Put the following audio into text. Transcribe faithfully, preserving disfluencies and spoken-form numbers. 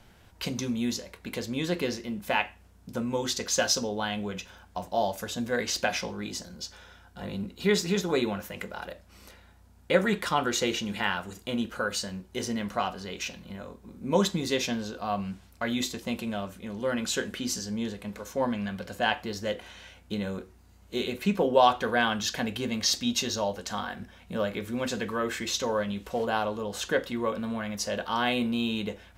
can do music, because music is in fact the most accessible language of all for some very special reasons. I mean, here's, here's the way you want to think about it. Every conversation you have with any person is an improvisation. You know, most musicians um, are used to thinking of, you know, learning certain pieces of music and performing them, but the fact is that, you know, if people walked around just kind of giving speeches all the time, you know, like if you went to the grocery store and you pulled out a little script you wrote in the morning and said, I need